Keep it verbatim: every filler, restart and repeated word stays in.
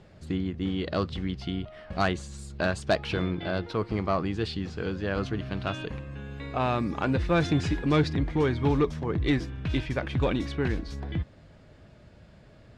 the the L G B T I uh, spectrum uh, talking about these issues. So it was, yeah, it was really fantastic. Um, and the first thing most employers will look for is if you've actually got any experience.